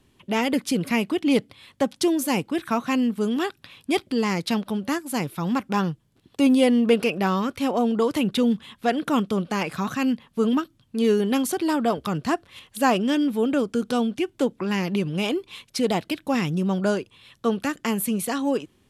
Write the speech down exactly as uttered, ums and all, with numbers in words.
đã được triển khai quyết liệt, tập trung giải quyết khó khăn vướng mắc, nhất là trong công tác giải phóng mặt bằng. Tuy nhiên, bên cạnh đó, theo ông Đỗ Thành Trung, vẫn còn tồn tại khó khăn vướng mắc như năng suất lao động còn thấp, giải ngân vốn đầu tư công tiếp tục là điểm nghẽn, chưa đạt kết quả như mong đợi, công tác an sinh xã hội